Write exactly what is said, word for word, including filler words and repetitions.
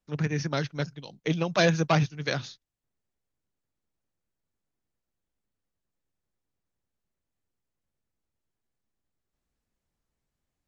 Não pertence mais que o Metagnomo. Ele não parece ser parte do universo.